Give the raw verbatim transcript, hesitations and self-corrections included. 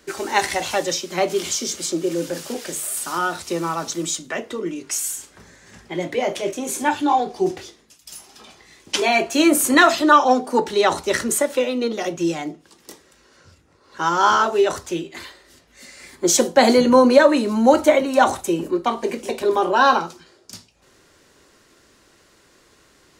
لكم اخر حاجه شيت هذه الحشيش باش ندير له البركوك الصغار. اختي انا راجلي مشبعتو الليكس، انا بها ثلاثين سنه وحنا اون كوبل، ثلاثين سنه وحنا اون كوبل يا اختي، خمسه في عين العديان. ها وي اختي نشبه للموميا ويموت عليا اختي، مطرطقت لك المراره.